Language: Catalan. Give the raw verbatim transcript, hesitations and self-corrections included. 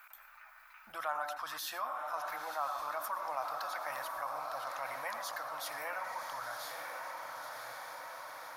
Durant l'exposició, el tribunal podrà formular totes aquelles preguntes o aclariments que consideri oportunes.